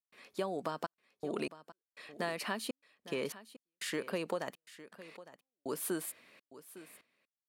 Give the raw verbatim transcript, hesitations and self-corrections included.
幺五八八五零八八。那查询铁时可以拨打时可以拨打五四四五四四。